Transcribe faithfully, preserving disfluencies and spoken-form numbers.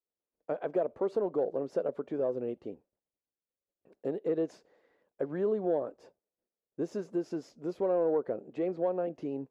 I've got a personal goal that I'm setting up for two thousand eighteen. And it is, I really want, this is, this is, this is what I want to work on. James one nineteen,